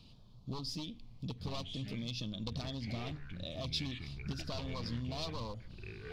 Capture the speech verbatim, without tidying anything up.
we'll see the correct information, and the time is gone. Actually, this column was never